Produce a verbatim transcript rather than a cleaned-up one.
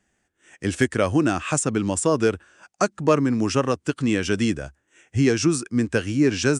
الفكرة هنا حسب المصادر أكبر من مجرد تقنية جديدة، هي جزء من تغيير جذري